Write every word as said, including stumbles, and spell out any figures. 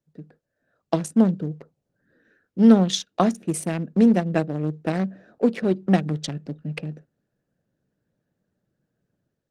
Azt mondtuk? Nos, azt hiszem, mindent bevallottál, úgyhogy megbocsátok neked.